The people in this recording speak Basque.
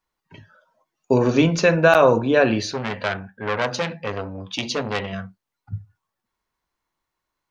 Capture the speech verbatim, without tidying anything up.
Urdintzen da ogia lizunetan, loratzen edo mutxitzen denean.